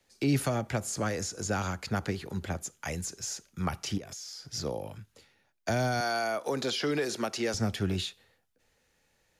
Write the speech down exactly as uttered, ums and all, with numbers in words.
Eva, Platz zwei ist Sarah Knappig und Platz eins ist Matthias. So. Äh, und das Schöne ist, Matthias natürlich